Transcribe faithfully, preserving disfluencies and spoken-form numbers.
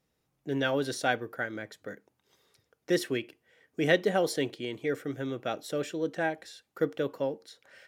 and now is a cybercrime expert. This week, we head to Helsinki and hear from him about social attacks, crypto cults,